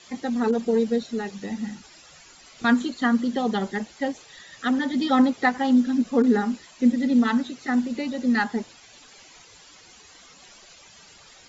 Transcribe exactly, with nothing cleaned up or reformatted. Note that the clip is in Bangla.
একটা ভালো পরিবেশ লাগবে। হ্যাঁ, মানসিক শান্তিটাও দরকার। বিকজ আমরা যদি অনেক টাকা ইনকাম করলাম কিন্তু যদি মানসিক শান্তিটাই যদি না থাকে